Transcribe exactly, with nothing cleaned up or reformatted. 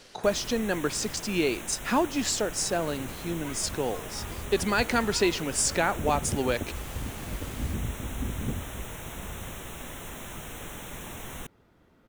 Question number sixty-eight. How'd you start selling human skulls? It's my conversation with Scott Watzlawick.